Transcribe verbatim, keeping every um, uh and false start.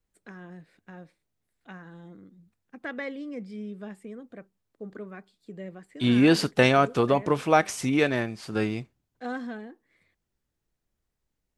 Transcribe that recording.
a, a, a, a tabelinha de vacina para comprovar que, que deve E vacinar, isso que tá tem ó, tudo toda uma certo. profilaxia, né, nisso daí. Aham.